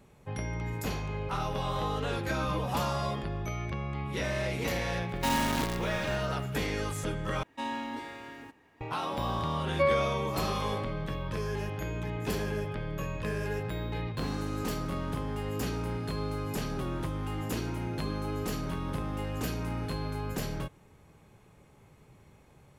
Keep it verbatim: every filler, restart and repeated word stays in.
I wanna go home, yeah, yeah. Well, I feel so broke. I wanna go home.